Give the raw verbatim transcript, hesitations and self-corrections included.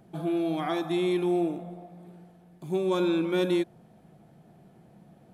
عديل هو الملك